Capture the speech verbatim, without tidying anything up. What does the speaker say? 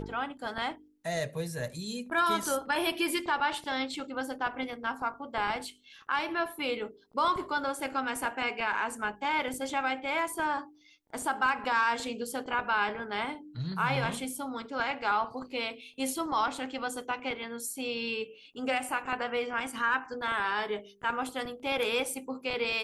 eletrônica, né? É, pois é. E que Pronto, vai requisitar bastante o que você está aprendendo na faculdade. Aí, meu filho, bom que quando você começa a pegar as matérias, você já vai ter essa, essa bagagem do seu trabalho, né? Ai, eu acho Uhum. isso muito legal, porque isso mostra que você está querendo se ingressar cada vez mais rápido na área, está mostrando interesse por querer